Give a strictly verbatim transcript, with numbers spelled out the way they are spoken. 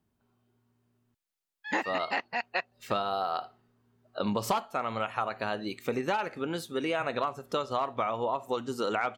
ف ف انبسطت انا من الحركه هذيك. فلذلك بالنسبه لي انا جراند ثيفت اوتو أربعة هو افضل جزء لعبت